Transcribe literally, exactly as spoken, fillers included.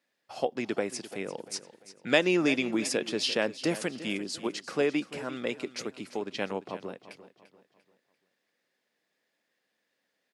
hotly debated field. Many leading researchers share different views, which clearly can make it tricky for the general public.